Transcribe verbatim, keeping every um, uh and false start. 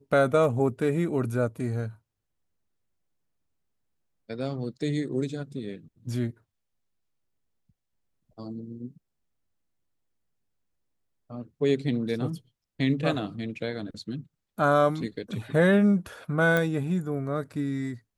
पैदा होते ही उड़ जाती है। पैदा होते ही उड़ जाती है। जी। हम, आप कोई एक हिंट देना। सोच। हिंट है ना, हिंट रहेगा ना इसमें? आम ठीक है ठीक है। हिंट मैं यही दूंगा कि